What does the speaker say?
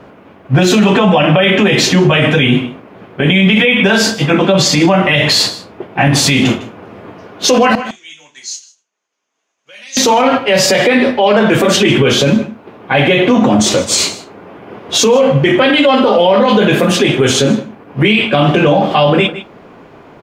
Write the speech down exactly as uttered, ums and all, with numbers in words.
This will become one by two x cubed by three. When you integrate this, it will become c one x and c two. So what have we noticed? When I solve a second order differential equation, I get two constants. So depending on the order of the differential equation, we come to know how many